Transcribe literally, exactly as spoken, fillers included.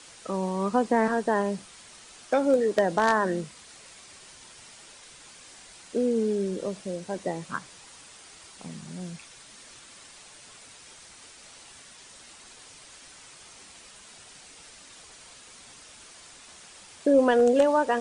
อ๋อเข้าใจเข้าใจก็คืออยู่แต่บ้านอืมโอเคเข้าใจค่ะอ๋อคือมันเรียกว่ากลาง